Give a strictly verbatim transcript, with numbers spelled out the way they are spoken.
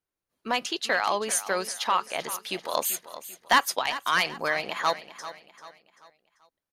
My teacher My always teacher throws always chalk, chalk at his pupils. At his pupils. That's why That's I'm why wearing I'm a helmet. Wearing a helmet.